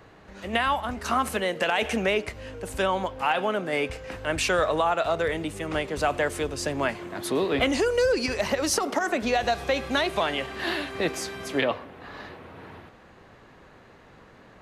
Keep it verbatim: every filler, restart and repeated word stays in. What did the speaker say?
And now I'm confident that I can make the film I want to make, and I'm sure a lot of other indie filmmakers out there feel the same way. Absolutely. And who knew? You? It was so perfect you had that fake knife on you. It's, it's real.